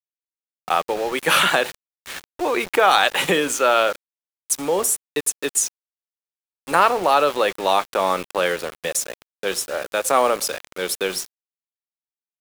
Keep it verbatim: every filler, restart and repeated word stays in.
Uh, but what we got, what we got is uh, it's most it's it's not a lot of like locked on players are missing. There's uh, that's not what I'm saying. There's there's